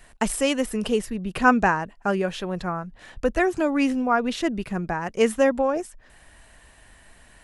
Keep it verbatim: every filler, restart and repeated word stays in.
I say this in case we become bad, Alyosha went on. But there's no reason why we should become bad, is there, boys?